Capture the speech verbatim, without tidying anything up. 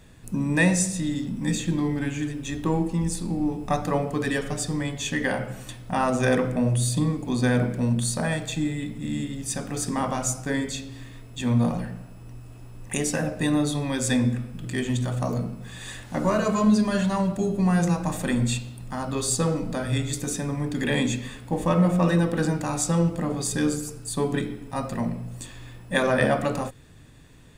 Neste, neste número de, de tokens, o, a Tron poderia facilmente chegar a zero ponto cinco, zero ponto sete e, e se aproximar bastante de um dólar. Esse é apenas um exemplo do que a gente está falando. Agora vamos imaginar um pouco mais lá para frente. A adoção da rede está sendo muito grande, conforme eu falei na apresentação para vocês sobre a Tron. Ela é a plataforma